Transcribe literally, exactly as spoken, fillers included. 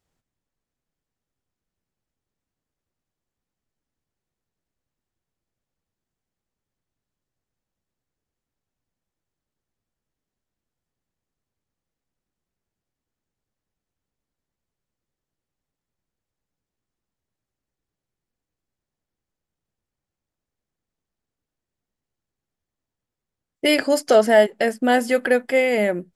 Sí, justo, o sea, es más, yo creo que